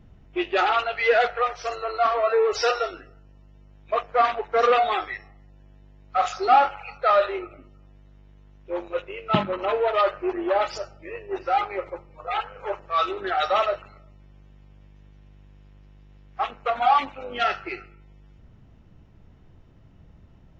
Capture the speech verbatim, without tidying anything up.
कि जहां नबी अकरम सल्लल्लाहु अलैहि वसल्लम ने मक्का मुकर्रमा में अखलाक की तालीम दी, तो मदीना मुनव्वरा की रियासत में निजाम हुक्मरानी और कानून अदालत है। हम तमाम दुनिया के